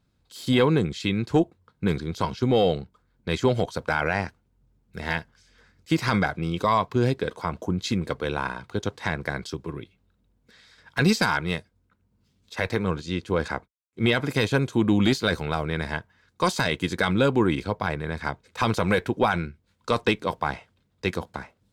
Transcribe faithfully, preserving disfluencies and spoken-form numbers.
เคี้ยวหนึ่งชิ้นทุก หนึ่งถึงสอง ชั่วโมงในช่วงหกสัปดาห์แรกนะฮะที่ทำแบบนี้ก็เพื่อให้เกิดความคุ้นชินกับเวลาเพื่อทดแทนการสูบบุหรี่อันที่สามเนี่ยใช้เทคโนโลยีช่วยครับมีแอปพลิเคชัน To Do List อะไรของเราเนี่ยนะฮะก็ใส่กิจกรรมเลิกบุหรี่เข้าไปเนี่ยนะครับทำสำเร็จทุกวันก็ติ๊กออกไปติ๊กออกไป